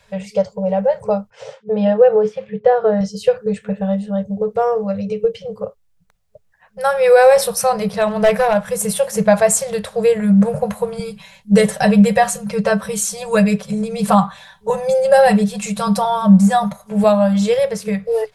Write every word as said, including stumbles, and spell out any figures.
jusqu'à trouver la bonne, quoi. Mais euh, ouais, moi aussi, plus tard, euh, c'est sûr que je préférais vivre avec mon copain ou avec des copines, quoi. Non, mais ouais, ouais, sur ça, on est clairement d'accord. Après, c'est sûr que c'est pas facile de trouver le bon compromis, d'être avec des personnes que t'apprécies ou avec limite, enfin, au minimum avec qui tu t'entends bien pour pouvoir euh, gérer parce que Ouais.